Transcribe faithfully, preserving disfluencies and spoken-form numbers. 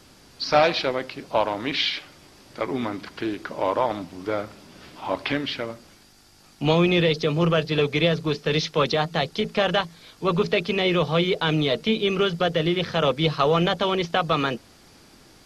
سعی شود که آرامش در اون منطقه که آرام بوده حاکم شود. معاون رئیس جمهور بر جلوگیری از گسترش فاجعه تاکید کرده و گفته که نیروهای امنیتی امروز به دلیل خرابی هوا نتوانسته به منطقه